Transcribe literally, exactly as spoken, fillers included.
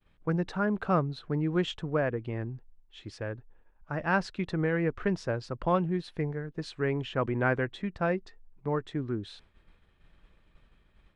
"When the time comes when you wish to wed again," she said, "I ask you to marry a princess upon whose finger this ring shall be neither too tight nor too loose."